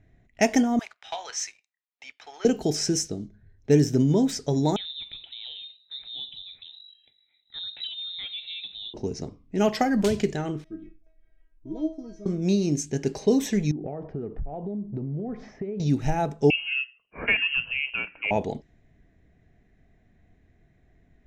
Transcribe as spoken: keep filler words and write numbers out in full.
Economic policy, the political system that is the most aligned with localism. And I'll try to break it down for you. Localism means that the closer you are to the problem, the more say you have over the problem.